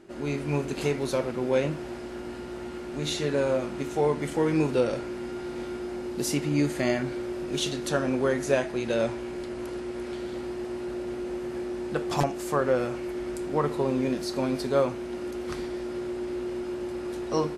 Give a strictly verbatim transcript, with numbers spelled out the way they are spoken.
We've moved the cables out of the way. We should, uh, before before we move the the C P U fan, we should determine where exactly the the pump for the water cooling unit is going to go.